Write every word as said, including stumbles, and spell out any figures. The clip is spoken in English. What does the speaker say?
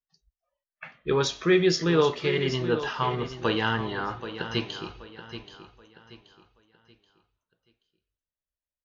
It was previously located in the town of Bayania, Atiki.